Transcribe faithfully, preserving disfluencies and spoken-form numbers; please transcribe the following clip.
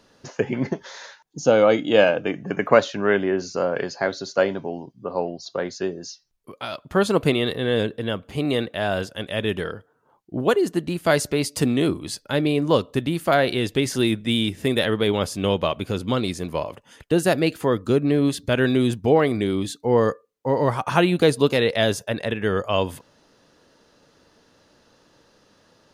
thing. So I, yeah, the the question really is uh, is how sustainable the whole space is. Uh, personal opinion, in a, an opinion as an editor, what is the DeFi space to news? I mean, look, the DeFi is basically the thing that everybody wants to know about because money's involved. Does that make for good news, better news, boring news, or or, or how do you guys look at it as an editor of?